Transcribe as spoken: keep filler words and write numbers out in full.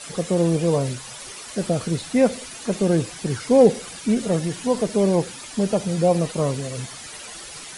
о котором вы желаете. Это о Христе, который пришел, и Рождество, которого мы так недавно праздновали.